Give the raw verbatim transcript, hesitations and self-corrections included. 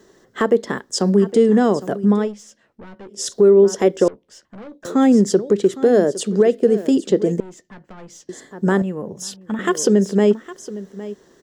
habitats, and we do know that mice, rabbits, squirrels, hedgehogs, and all kinds of British birds regularly featured in these advice manuals. And I have some information